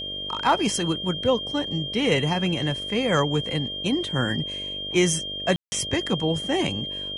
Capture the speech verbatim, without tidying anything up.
Obviously, what, what Bill Clinton did, having an affair with an intern, is a despicable thing.